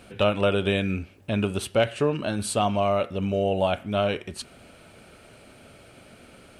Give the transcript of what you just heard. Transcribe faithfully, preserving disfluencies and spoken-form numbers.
don't let it in end of the spectrum, and some are the more like, no, it's